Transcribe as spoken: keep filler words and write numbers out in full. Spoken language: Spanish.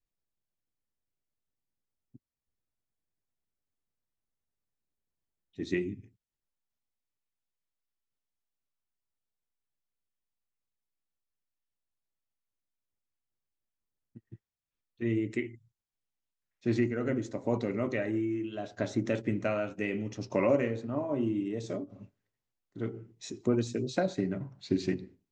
Sí, sí. Sí, que, sí, sí, creo que he visto fotos, ¿no? Que hay las casitas pintadas de muchos colores, ¿no? Y eso. Creo, sí, puede ser esa, sí, ¿no? Sí, sí.